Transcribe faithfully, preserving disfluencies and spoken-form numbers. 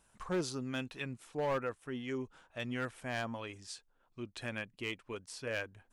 imprisonment in Florida for you and your families," Lieutenant Gatewood said.